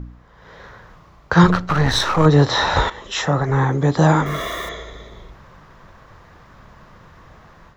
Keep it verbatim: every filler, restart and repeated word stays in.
Как происходит черная беда?